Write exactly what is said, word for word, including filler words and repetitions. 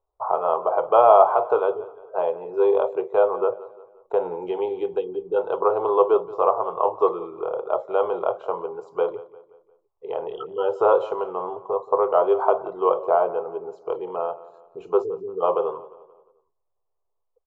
انا بحبها حتى القديم يعني زي افريكانو ده، كان جميل جدا جدا. ابراهيم الابيض بصراحه من افضل ال- الافلام الاكشن بالنسبه لي، يعني ما يزهقش منه، أنا ممكن اتفرج عليه لحد دلوقتي عادي، انا بالنسبه لي ما مش بزهق منه ابدا.